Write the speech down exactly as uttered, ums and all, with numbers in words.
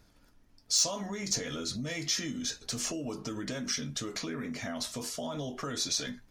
Some retailers may choose to forward the redemption to a clearinghouse for final processing.